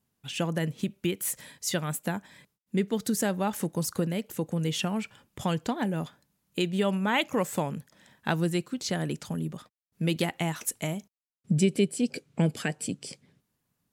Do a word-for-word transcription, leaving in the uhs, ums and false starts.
Jordan Hip Beats sur Insta. Mais pour tout savoir, faut qu'on se connecte, faut qu'on échange. Prends le temps alors. Et bien, microphone. À vos écoutes, cher électron libre. Mégahertz est diététique en pratique.